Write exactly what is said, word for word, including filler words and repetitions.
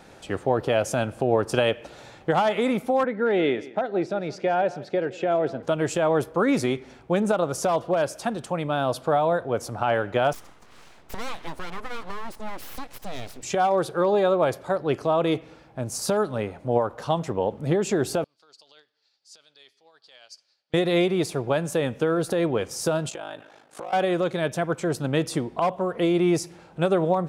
To your forecast then for today. Your high eighty-four degrees, partly sunny skies, some scattered showers and thunder showers, breezy, winds out of the southwest ten to twenty miles per hour with some higher gusts. Tonight, you'll find overnight lows near sixty. Some showers early, otherwise partly cloudy and certainly more comfortable. Here's your seven first alert seven-day forecast. mid eighties for Wednesday and Thursday with sunshine. Friday, looking at temperatures in the mid to upper eighties. Another warm